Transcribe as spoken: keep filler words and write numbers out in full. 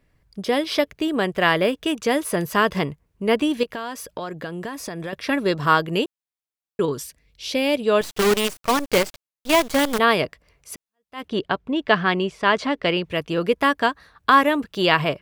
जल शक्ति मंत्रालय के जल संसाधन, नदी विकास और गंगा संरक्षण विभाग ने रोज़ शेयर योर स्टोरीज़ कॉन्टेस्ट या जल नायक, सफलता की अपनी कहानी साझा करें प्रतियोगिता का आरंभ किया है।